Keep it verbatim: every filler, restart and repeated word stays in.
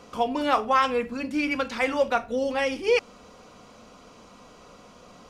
ของมึงอะว่างในพื้นที่ที่มันใช้ร่วมกับกูไงเฮีย